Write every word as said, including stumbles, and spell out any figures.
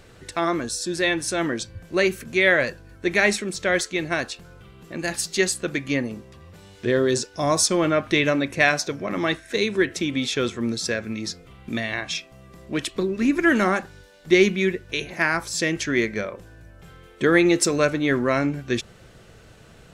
Thomas, Suzanne Summers, Leif Garrett, the guys from Starsky and Hutch. And that's just the beginning. There is also an update on the cast of one of my favorite T V shows from the seventies, MASH, which, believe it or not, debuted a half century ago. During its eleven-year run, the